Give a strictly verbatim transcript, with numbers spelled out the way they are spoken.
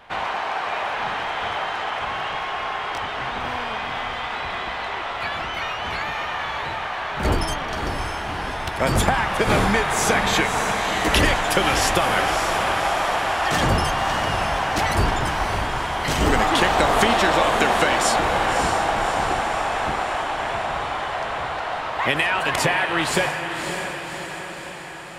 Attacked in the midsection. Kick to the stomach. We're gonna kick the features off their face. And now the tag reset.